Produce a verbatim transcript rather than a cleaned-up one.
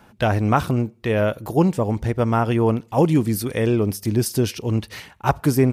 dahin machen. Der Grund, warum Paper Mario audiovisuell und stilistisch und abgesehen